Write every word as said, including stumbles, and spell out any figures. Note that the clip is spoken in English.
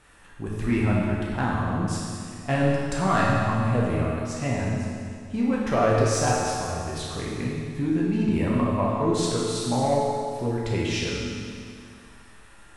With three hundred pounds and time hung heavy on his hands, he would try to satisfy this craving through the medium of a host of small flirtations.